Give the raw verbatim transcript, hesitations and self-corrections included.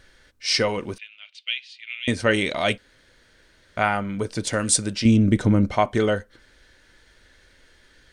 show it within that space. You know what I mean? It's very I um with the terms of the gene becoming popular.